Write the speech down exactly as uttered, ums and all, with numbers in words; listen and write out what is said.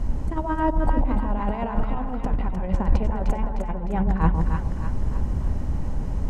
ทราบว่าคุณแพทาราได้รับข้อมูลจากทางบริษัทที่เราแจ้งไปแล้วหรือยังคะ